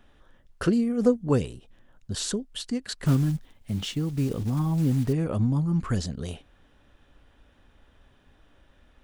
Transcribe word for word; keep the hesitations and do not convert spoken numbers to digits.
Clear the way. The soap stick's coming, and she'll be along in there among 'em presently."